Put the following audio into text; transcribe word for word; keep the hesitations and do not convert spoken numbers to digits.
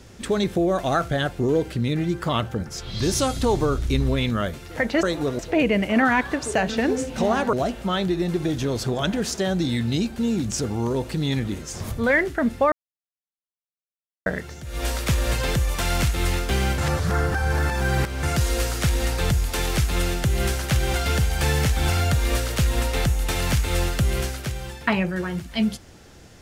twenty-four R P A P Rural Community Conference this October in Wainwright. Participate in interactive sessions. Collaborate with like-minded individuals who understand the unique needs of rural communities. Learn from four experts. Hi everyone, I'm